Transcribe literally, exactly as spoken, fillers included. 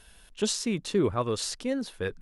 Just see too how those skins fit